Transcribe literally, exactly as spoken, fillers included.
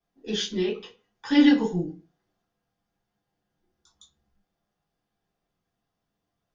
Eschneck, près de Groux.